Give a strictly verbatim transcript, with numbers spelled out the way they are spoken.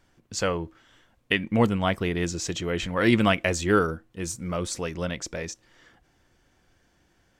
So it more than likely it is a situation where even like Azure is mostly Linux based.